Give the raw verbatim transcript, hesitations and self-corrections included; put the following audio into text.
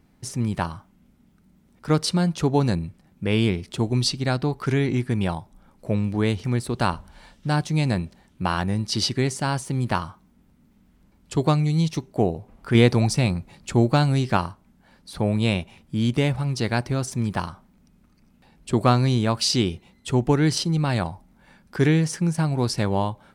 했습니다. 그렇지만 조보는 매일 조금씩이라도 글을 읽으며 공부에 힘을 쏟아 나중에는 많은 지식을 쌓았습니다. 조광윤이 죽고 그의 동생 조광의가 송의 이 대 황제가 되었습니다. 조광의 역시 조보를 신임하여 그를 승상으로 세워